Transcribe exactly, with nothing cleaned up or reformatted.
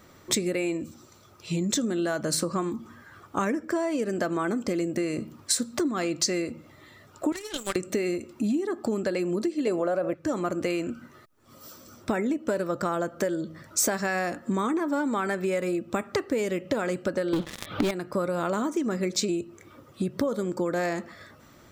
போற்றுகிறேன். என்றுமில்லாத சுகம். அழுக்காயிருந்த மனம் தெளிந்து சுத்தமாயிற்று. குளியல் முடித்து ஈரக்கூந்தலை முதுகிலே உலரவிட்டு அமர்ந்தேன். பள்ளி பருவ காலத்தில் சக மாணவ மாணவியரை பட்டப்பெயரிட்டு அழைப்பதில் எனக்கு ஒரு அலாதி மகிழ்ச்சி. இப்போதும் கூட